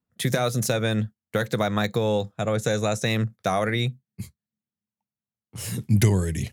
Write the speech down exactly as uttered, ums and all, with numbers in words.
two thousand seven, directed by Michael, how do I say his last name? Dougherty? Dougherty.